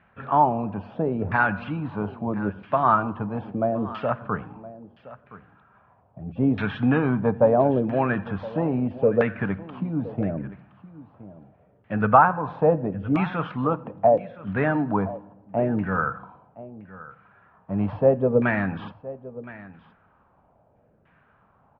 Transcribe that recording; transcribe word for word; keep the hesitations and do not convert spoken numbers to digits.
on to see how Jesus would respond to this man's suffering. And Jesus knew that they only wanted to see so they could accuse him. And the Bible said that Jesus looked at them with anger. And he said to the man,